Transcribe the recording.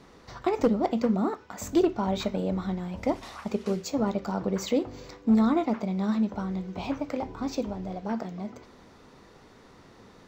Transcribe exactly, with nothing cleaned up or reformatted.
අනතුරුව එතුමා අස්ගිරි පාර්ශවයේ මහානායක අතිපූජ්‍ය වාරකාගොඩ ශ්‍රී ඥානරත්න නාහිමිපාණන් බැහැ දැකලා ආශිර්වාද ලබා ගන්නත්